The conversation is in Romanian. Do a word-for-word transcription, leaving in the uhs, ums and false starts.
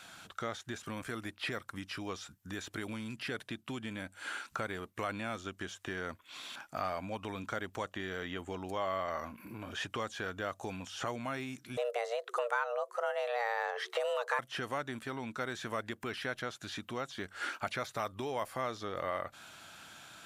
ca despre un fel de cerc vicios, despre o incertitudine care planează peste a, modul în care poate evolua situația de acum, sau mai limpezit cumva lucrurile, știm măcar ceva din felul în care se va depăși această situație, această a doua fază a